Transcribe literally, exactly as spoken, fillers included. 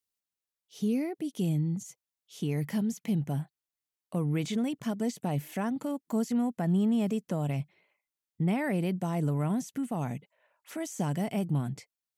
Here begins Here Comes Pimpa, originally published by Franco Cosimo Panini Editore, narrated by Laurence Bouvard for Saga Egmont,